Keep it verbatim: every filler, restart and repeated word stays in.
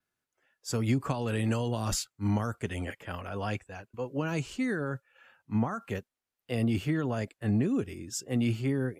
So you call it a no-loss marketing account. I like that. But when I hear market and you hear like annuities and you hear